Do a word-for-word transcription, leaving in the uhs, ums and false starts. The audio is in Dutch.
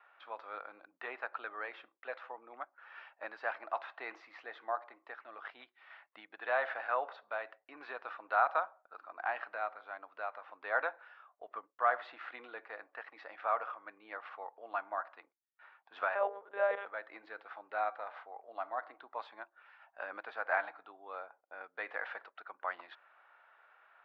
wat we een data collaboration platform noemen. En dat is eigenlijk een advertentie slash marketing technologie die bedrijven helpt bij het inzetten van data. Dat kan eigen data zijn of data van derden. Op een privacyvriendelijke en technisch eenvoudige manier voor online marketing. Dus wij helpen bedrijven bij het inzetten van data voor online marketing toepassingen. Uh, met als uiteindelijke doel uh, uh, beter effect op de campagnes.